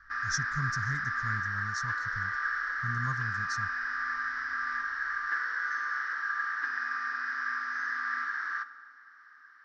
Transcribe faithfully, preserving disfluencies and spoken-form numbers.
I should come to hate the cradle and its occupant, and the mother of its occupant.